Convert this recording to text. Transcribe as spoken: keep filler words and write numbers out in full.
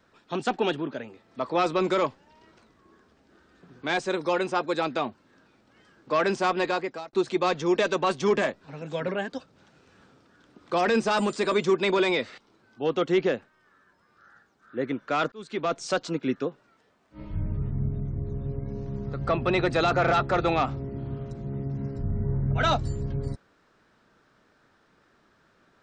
हम सबको मजबूर करेंगे। बकवास बंद करो। मैं सिर्फ गॉर्डन साहब को जानता हूँ। गॉर्डन साहब ने कहा कि कारतूस की बात झूठ है तो बस झूठ है। और अगर गॉर्डन रहे तो? गॉर्डन साहब मुझसे कभी झूठ नहीं बोलेंगे। वो तो ठीक है, लेकिन कारतूस की बात सच निकली तो तो कंपनी को जलाकर राख कर दूंगा। बढ़ो।